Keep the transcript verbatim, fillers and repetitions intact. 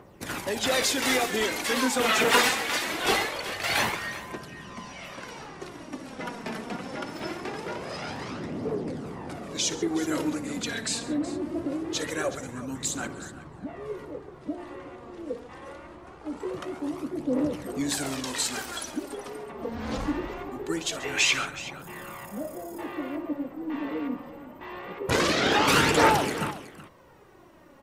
Ajax should be up here. Fingers on triggers. This should be where they're holding Ajax. Check it out with a remote sniper. Use the remote sniper. We'll breach on your shot.